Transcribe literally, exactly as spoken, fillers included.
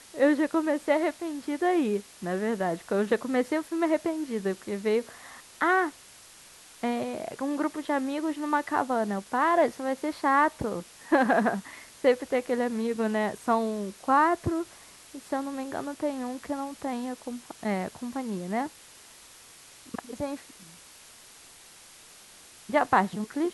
Eu já comecei arrependida aí, na verdade. Eu já comecei o filme arrependida, porque veio... Ah, é, um grupo de amigos numa cabana. Eu, para, isso vai ser chato. Sempre tem aquele amigo, né? São quatro, e se eu não me engano tem um que não tem a compa- é, companhia, né? Mas enfim, já parte de um clichê.